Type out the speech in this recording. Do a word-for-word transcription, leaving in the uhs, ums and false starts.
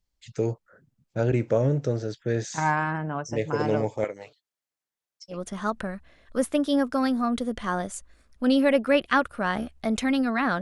poquito agripado, entonces pues Ah, no, eso es mejor no malo. mojarme. Able to help her, was thinking of going home to the palace when he heard a great outcry and turning around,